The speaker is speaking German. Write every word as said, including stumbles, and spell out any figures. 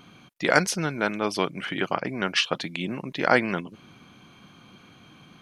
Die einzelnen Länder sollten für ihre eigenen Strategien und die eigenen